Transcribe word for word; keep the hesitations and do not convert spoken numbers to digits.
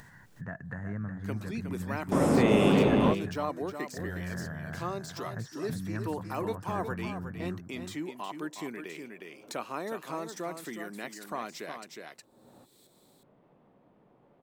Complete with wraparound on-the-job work experience, Construct lifts people out of poverty and into opportunity. To hire Construct for your next project,